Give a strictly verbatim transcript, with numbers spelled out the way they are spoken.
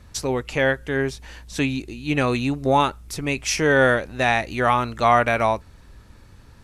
slower characters, so you you know you want to make sure that you're on guard at all